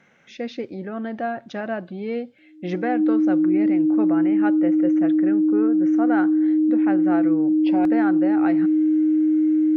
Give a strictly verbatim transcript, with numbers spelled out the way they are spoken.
Şeşê Îlonê de cara duyê ji ber doza bûyerên Kobanê hat desteserkirin ku di sala du hezar û çardeyan de ayha